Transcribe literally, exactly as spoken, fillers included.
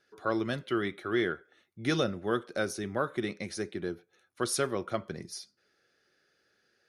parliamentary career, Gillen worked as a marketing executive for several companies.